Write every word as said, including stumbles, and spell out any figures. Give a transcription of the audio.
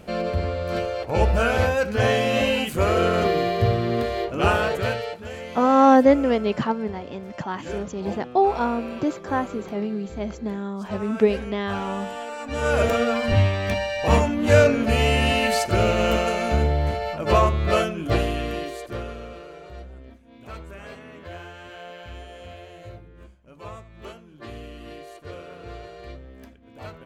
Op het leven, laat het leven. Oh, then when they come in like in classes, you're just like, oh, um, this class is having recess now, having break now. Om je liefste, wat een liefste, dat ben jij, wat een liefste, dat